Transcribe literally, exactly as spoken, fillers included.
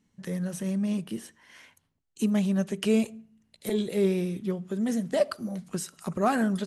en la C M X. Imagínate que el, eh, yo pues me senté como pues a probar en un